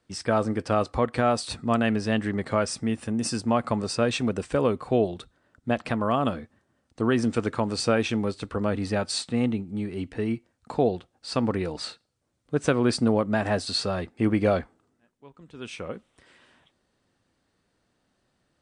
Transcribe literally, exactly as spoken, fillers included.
Scars and Guitars podcast. My name is Andrew Mackay-Smith, and this is my conversation with a fellow called Matt Camerano. The reason for the conversation was to promote his outstanding new E P called Somebody Else. Let's have a listen to what Matt has to say. Here we go. Welcome to the show.